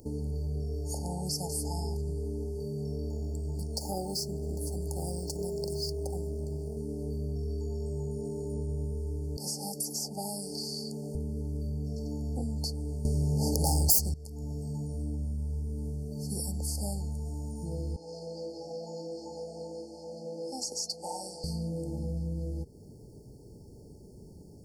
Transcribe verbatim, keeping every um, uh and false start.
rosa Farben mit Tausenden von goldenen Lichtpunkten. Das Herz ist weich und fleißig wie ein Fell. Es ist weich